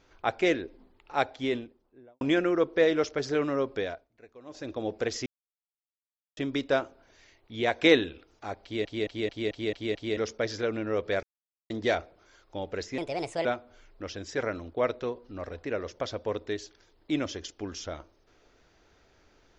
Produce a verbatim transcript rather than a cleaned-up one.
aquel a quien la Unión Europea y los países de la Unión Europea reconocen como presidente se invita, y aquel a quien, quien, quien, quien, quien, quien, quien los países de la Unión Europea reconocen ya como presidente de Venezuela, nos encierra en un cuarto, nos retira los pasaportes y nos expulsa